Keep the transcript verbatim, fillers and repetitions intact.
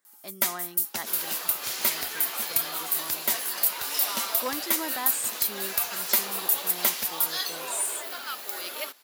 and knowing that you're going to have a couple more drinks than you would normally. Going to do my best to continue playing for this